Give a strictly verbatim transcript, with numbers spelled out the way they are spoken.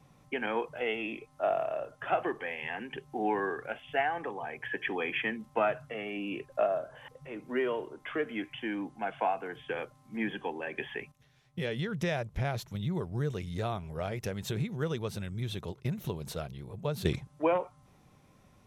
you know, a uh, cover band or a sound-alike situation, but a uh, a real tribute to my father's uh, musical legacy. Yeah, your dad passed when you were really young, right? I mean, so he really wasn't a musical influence on you, was he? Well,